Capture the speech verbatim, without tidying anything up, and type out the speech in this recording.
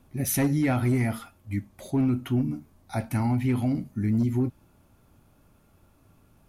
La saillie arrière du pronotum atteint environ le niveau.